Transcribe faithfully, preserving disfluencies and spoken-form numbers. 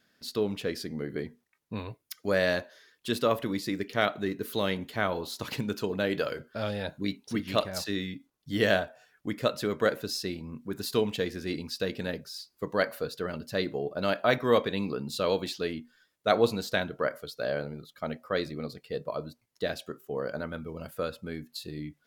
storm chasing movie, mm. where just after we see the cow, the, the flying cows stuck in the tornado, oh yeah, we we cut cow. to yeah we cut to a breakfast scene with the storm chasers eating steak and eggs for breakfast around a table. And I, I grew up in England, so obviously that wasn't a standard breakfast there. I mean, it was kind of crazy when I was a kid, but I was desperate for it. And I remember when I first moved to